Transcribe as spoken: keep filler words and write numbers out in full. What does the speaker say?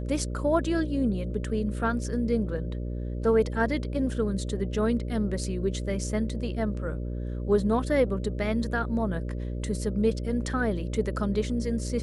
This cordial union between France and England, though it added influence to the joint embassy which they sent to the emperor, was not able to bend that monarch to submit entirely to the conditions insisted